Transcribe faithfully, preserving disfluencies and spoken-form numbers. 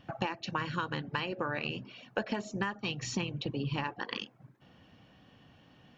back to my home in Mayberry because nothing seemed to be happening.